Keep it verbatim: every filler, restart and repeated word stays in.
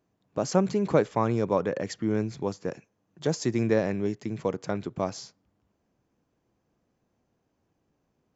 but something quite funny about that experience was that just sitting there and waiting for the time to pass